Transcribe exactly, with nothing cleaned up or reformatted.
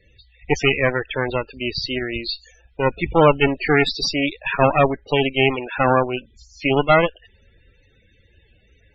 if it ever turns out to be a series. Uh, people have been curious to see how I would play the game and how I would feel about it.